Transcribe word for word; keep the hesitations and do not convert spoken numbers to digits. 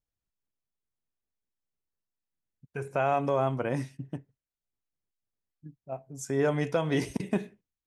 Te está dando hambre. Ah, sí, a mí también.